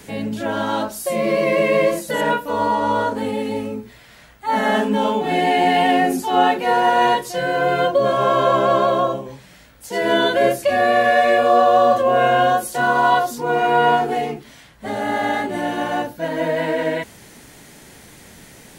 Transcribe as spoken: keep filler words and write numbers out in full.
In drops cease their falling, and the winds forget to blow, till this gay old world stops whirling, and at fade.